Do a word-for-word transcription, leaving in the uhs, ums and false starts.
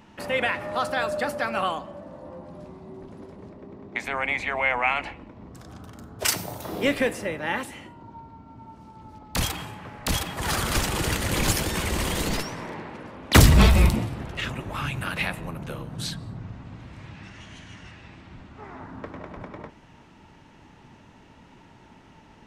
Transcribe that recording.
Stay back. Hostiles just down the hall. Is there an easier way around? You could say that. How do I not have one of those?